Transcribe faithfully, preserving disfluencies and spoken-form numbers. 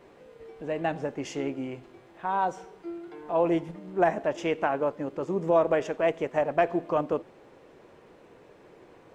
Ez egy nemzetiségi ház, ahol így lehetett sétálgatni ott az udvarba, és akkor egy-két helyre bekukkantott.